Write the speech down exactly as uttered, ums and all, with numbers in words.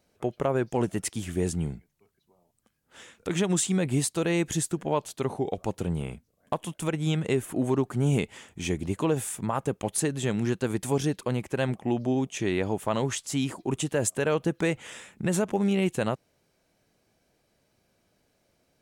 popravy politických vězňů. Takže musíme k historii přistupovat trochu opatrněji. A to tvrdím i v úvodu knihy, že kdykoliv máte pocit, že můžete vytvořit o některém klubu či jeho fanoušcích určité stereotypy, nezapomínejte na